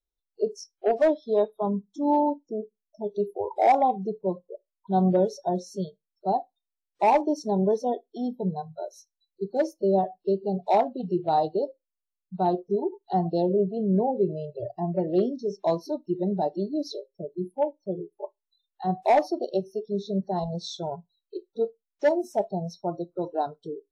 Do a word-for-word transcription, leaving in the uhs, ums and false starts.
it's over here from two to thirty-four. All of the numbers are same, but all these numbers are even numbers because they are they can all be divided by two and there will be no remainder, and the range is also given by the user, thirty-four, thirty-four. And also the execution time is shown. It took ten seconds for the program to